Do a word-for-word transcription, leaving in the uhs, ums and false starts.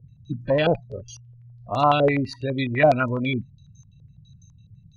y pedazos. ¡Ay, sevillana bonita!